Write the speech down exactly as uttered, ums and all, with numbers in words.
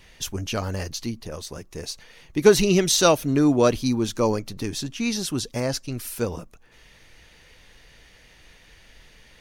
when John adds details like this, because he himself knew what he was going to do. So Jesus was asking Philip